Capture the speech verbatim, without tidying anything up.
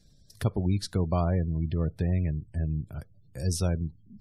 a couple weeks go by and we do our thing, and and uh, as I'm